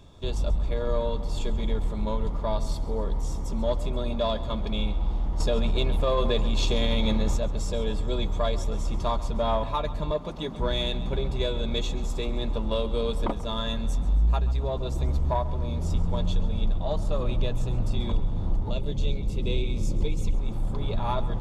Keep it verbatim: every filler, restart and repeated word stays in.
Just apparel distributor for motocross sports. It's a multi-million dollar company. So the info that he's sharing in this episode is really priceless. He talks about how to come up with your brand, putting together the mission statement, the logos, the designs, how to do all those things properly and sequentially. And also he gets into leveraging today's basically free advertising